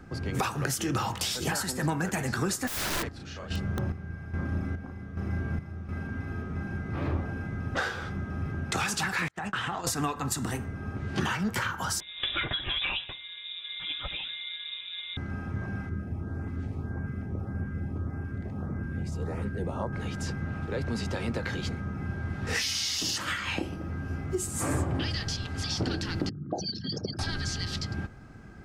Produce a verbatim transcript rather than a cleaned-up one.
Warum bist du überhaupt hier? Das ist im Moment deine größte... Du hast ja kein dein Chaos in Ordnung zu bringen. Mein Chaos? Ich sehe da hinten überhaupt nichts. Vielleicht muss ich dahinter kriechen. Scheiße. Raider-Team, Sichtkontakt. Servicelift.